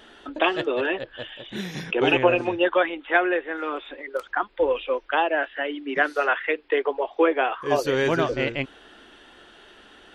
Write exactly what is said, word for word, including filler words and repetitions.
Tanto, ¿eh? Que van a poner muñecos hinchables en los en los campos o caras ahí mirando a la gente cómo juega. Joder. Eso es, bueno, eso es. En